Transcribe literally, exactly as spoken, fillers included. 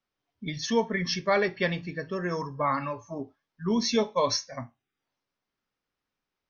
Il suo principale pianificatore urbano fu Lúcio Costa.